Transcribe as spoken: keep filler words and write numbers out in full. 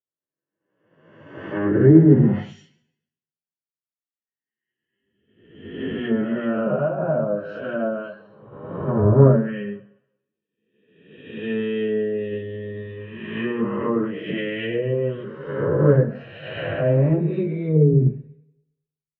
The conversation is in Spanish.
Porque hay gente que